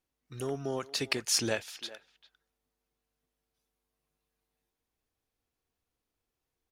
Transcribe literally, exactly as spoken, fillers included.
No more tickets left.